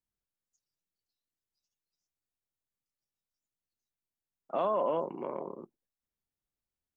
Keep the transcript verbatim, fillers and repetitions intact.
اه اه ما